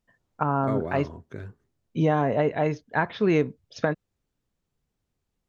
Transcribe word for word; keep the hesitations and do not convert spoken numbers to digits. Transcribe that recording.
Oh Um, I wow. Okay. yeah, I, I actually spent